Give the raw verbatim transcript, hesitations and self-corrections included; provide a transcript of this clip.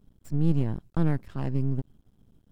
Media, unarchiving the